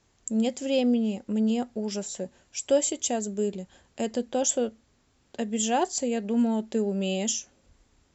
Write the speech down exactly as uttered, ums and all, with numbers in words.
нет времени мне ужасы что сейчас были это то что обижаться я думала ты умеешь